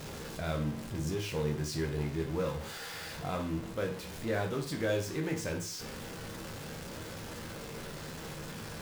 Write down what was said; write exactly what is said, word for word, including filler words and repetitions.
um, positionally this year than he did Will. Um, but yeah, those two guys, it makes sense.